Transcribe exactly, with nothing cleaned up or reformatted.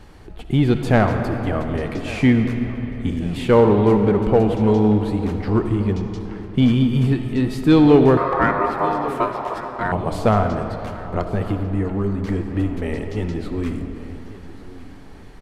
He's a talented young man. Can shoot. He showed a little bit of post moves. He can. He can. He. he, he it's still a little work on assignments, but I think he can be a really good big man in this league.